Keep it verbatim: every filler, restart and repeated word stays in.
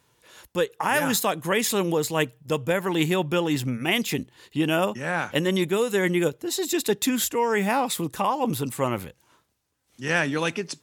But I yeah. always thought Graceland was like the Beverly Hillbillies mansion, you know? Yeah. And then you go there and you go, this is just a two-story house with columns in front of it. Yeah, you're like, it's